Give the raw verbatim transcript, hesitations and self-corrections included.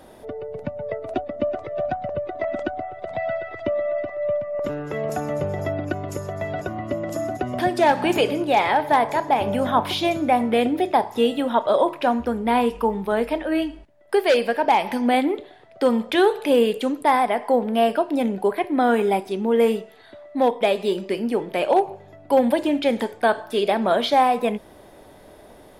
Thân chào quý vị thính giả và các bạn du học sinh đang đến với tạp chí Du học ở Úc trong tuần này cùng với Khánh Uyên. Quý vị và các bạn thân mến, tuần trước thì chúng ta đã cùng nghe góc nhìn của khách mời là chị Molly, một đại diện tuyển dụng tại Úc, cùng với chương trình thực tập chị đã mở ra dành